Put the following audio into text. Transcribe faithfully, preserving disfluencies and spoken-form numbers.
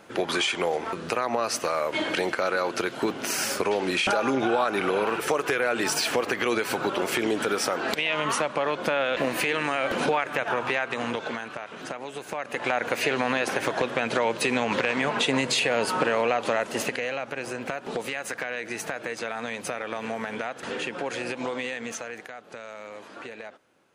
optzeci și nouă. Drama asta prin care au trecut romii și de-a lungul anilor, foarte realist și foarte greu de făcut, un film interesant. Mie mi s-a părut un film foarte apropiat de un documentar. S-a văzut foarte clar că filmul nu este făcut pentru a obține un premiu și nici spre o latură artistică. El a prezentat o viață care a existat aici la noi în țară la un moment dat și pur și simplu mie mi s-a ridicat pielea.